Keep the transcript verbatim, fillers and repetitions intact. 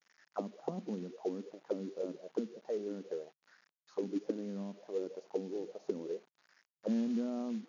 한국의 political participators or how becoming of the Congo facility. And um,